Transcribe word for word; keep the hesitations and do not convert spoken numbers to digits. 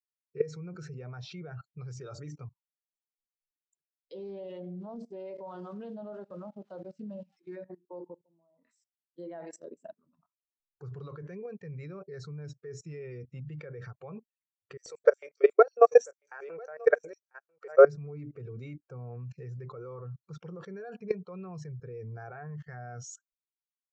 Es uno que se llama Shiva, no sé si lo has visto. Eh, no sé, con el nombre no lo reconozco, tal vez si me describes un poco cómo es, llegué a visualizarlo nomás. Pues por lo que tengo entendido, es una especie típica de Japón, que es un perrito, igual no es tan grande, pero es muy peludito, es de color, pues por lo general tienen tonos entre naranjas,